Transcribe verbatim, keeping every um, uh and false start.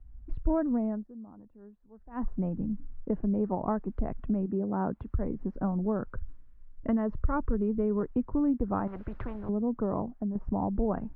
These foreign rams and monitors were fascinating, if a naval architect may be allowed to praise his own work, and as property they were equally divided between the little girl and the small boy.